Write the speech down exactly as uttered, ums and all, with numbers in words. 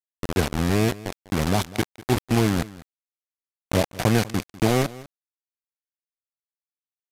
dernier, la marque Osmo. Alors, première question,